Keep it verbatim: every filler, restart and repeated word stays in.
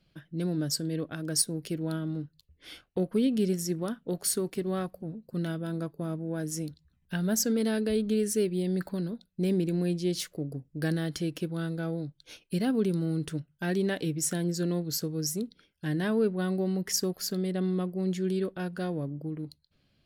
ne mu masomero agasookerwamu. Okuyigirizibwa okusookerwako kunaabanga kwa buwaze. Amasomero agayigiriza ebyemikono n'emirimu egy'ekikugu ganaateekebwangawo era buli muntu alina ebisaanyizo n'obusobozi anaaweebwanga omukisa okusomera mu magunjuliro aga waggulu.